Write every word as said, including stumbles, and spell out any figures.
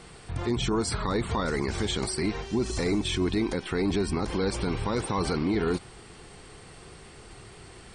ensures high firing efficiency with aimed shooting at ranges not less than five thousand meters